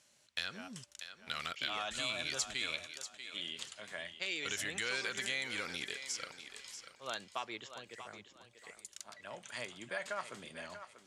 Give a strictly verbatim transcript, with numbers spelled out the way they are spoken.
M? Yeah. M? No, not M. Uh, P. No, M it's P. It's P. P. Okay. Hey, but if you're good at the game, you don't need it. So. Hold on, Bobby. I just want to get around. Uh, nope. Hey, you back off of me now.